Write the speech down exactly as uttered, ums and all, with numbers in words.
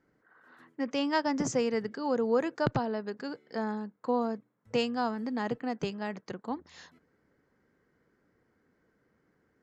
இந்த தேங்காய் கஞ்சி செய்கிறதுக்கு ஒரு ஒரு கப் அளவுக்கு கோ தேங்காய் வந்து நறுக்கின தேங்காய் எடுத்திருக்கோம்.